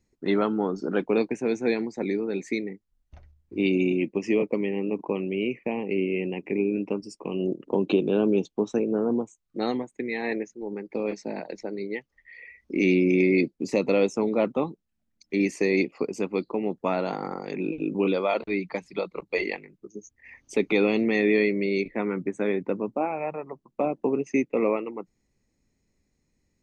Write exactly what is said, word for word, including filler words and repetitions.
Íbamos, recuerdo que esa vez habíamos salido del cine y pues iba caminando con mi hija y en aquel entonces con, con quien era mi esposa y nada más, nada más tenía en ese momento esa, esa niña y se atravesó un gato y se fue, se fue como para el bulevar y casi lo atropellan. Entonces se quedó en medio y mi hija me empieza a gritar, papá, agárralo, papá, pobrecito, lo van a matar.